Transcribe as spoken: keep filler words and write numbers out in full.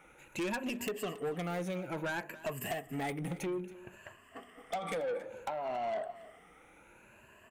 Do you have any tips on organizing a rack of that magnitude? Okay, uh...